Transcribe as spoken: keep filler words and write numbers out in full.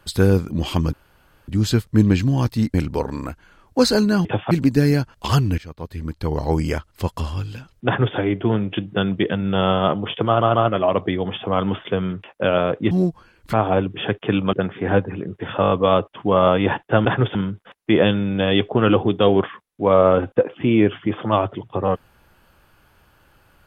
أستاذ محمد يوسف من مجموعة ميلبورن، وسألناه في البداية عن نشاطاتهم التوعوية فقال: نحن سعيدون جدا بأن مجتمعنا العربي ومجتمع المسلم يتفاعل بشكل مثلا في هذه الانتخابات ويهتم نحن بأن يكون له دور وتأثير في صناعة القرار.